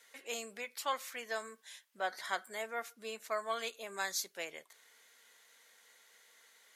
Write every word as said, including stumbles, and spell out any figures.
In virtual freedom but had never been formally emancipated.